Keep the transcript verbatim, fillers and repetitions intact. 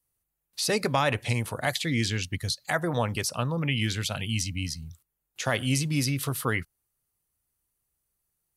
Say goodbye to paying for extra users because everyone gets unlimited users on EasyBeesy. Try EasyBeesy for free.